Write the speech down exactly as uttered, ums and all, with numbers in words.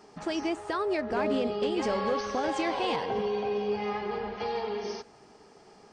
Play this song, your guardian angel will close your hand.